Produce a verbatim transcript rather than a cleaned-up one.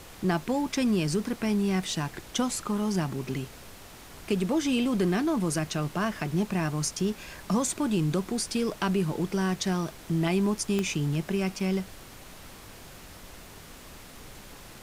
Na poučenie z utrpenia však čoskoro zabudli. Keď Boží ľud nanovo začal páchať neprávosti, Hospodin dopustil, aby ho utláčal najmocnejší nepriateľ,